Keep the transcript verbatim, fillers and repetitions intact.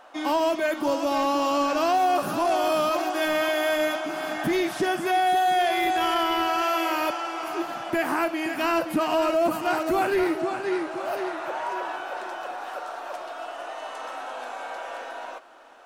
آب گوارا خورده پیش زینب به همین قد تعارف نکنی.